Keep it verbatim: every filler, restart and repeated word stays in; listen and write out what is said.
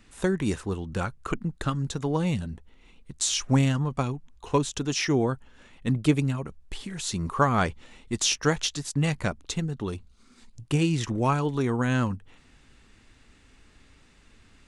thirtieth little duck couldn't come to the land. It swam about close to the shore, and giving out a piercing cry, it stretched its neck up timidly, gazed wildly around,